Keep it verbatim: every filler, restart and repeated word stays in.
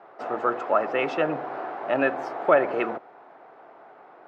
for virtualization, and it's quite a capable